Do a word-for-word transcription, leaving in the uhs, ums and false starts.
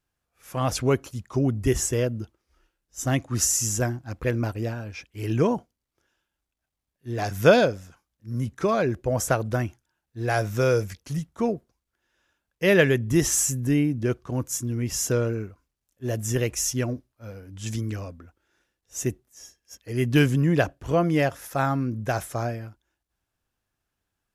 François Clicquot décède cinq ou six ans après le mariage. Et là, la veuve, Nicole Ponsardin, la veuve Clicquot, elle, elle a décidé de continuer seule la direction euh, du vignoble. C'est, elle est devenue la première femme d'affaires